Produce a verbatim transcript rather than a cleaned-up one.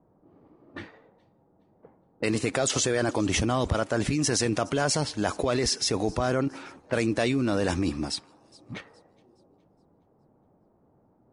En este caso se habían acondicionado para tal fin sesenta plazas, las cuales se ocuparon treinta y una de las mismas.